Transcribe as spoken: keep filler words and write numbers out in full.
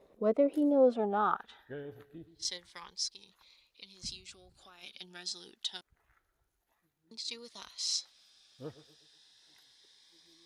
Whether he knows or not, said Vronsky in his usual quiet and resolute tone, nothing to do with us.